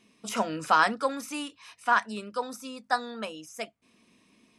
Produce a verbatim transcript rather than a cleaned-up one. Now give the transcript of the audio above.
重返公司發現公司燈未熄